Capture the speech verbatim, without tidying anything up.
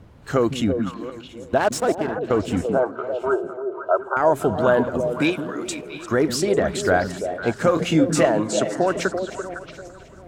CoQ. That's like getting CoQ. A powerful blend of beetroot, grapeseed extract, and CoQ ten supports your